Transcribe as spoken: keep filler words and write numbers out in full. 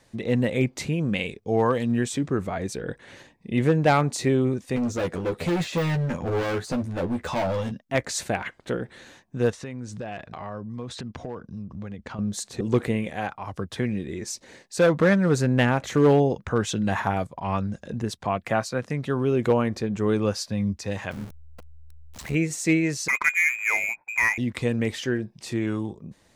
in a teammate or in your supervisor, even down to things like a location or something that we call an X factor, the things that are most important when it comes to looking at opportunities. So Brandon was a natural person to have on this podcast. I think you're really going to enjoy listening to him. He sees you can make sure to